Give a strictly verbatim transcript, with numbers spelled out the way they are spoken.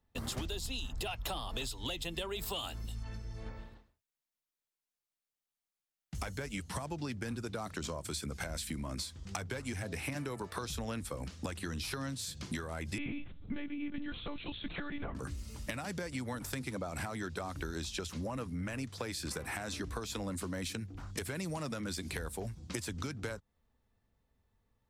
with a Z dot com is legendary fun. I bet you've probably been to the doctor's office in the past few months. I bet you had to hand over personal info, like your insurance, your I D, maybe even your social security number. And I bet you weren't thinking about how your doctor is just one of many places that has your personal information. If any one of them isn't careful, it's a good bet